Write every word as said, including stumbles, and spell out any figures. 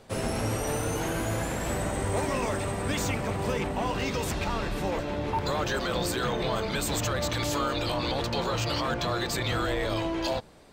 Overlord, mission complete. All Eagles accounted for. Roger, Metal zero one. Missile strikes confirmed on multiple Russian hard targets in your A O. All